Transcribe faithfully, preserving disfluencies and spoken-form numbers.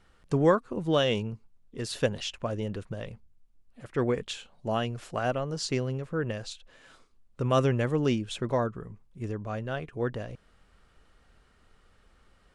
The work of laying is finished by the end of May, after which, lying flat on the ceiling of her nest, the mother never leaves her guardroom, either by night or day.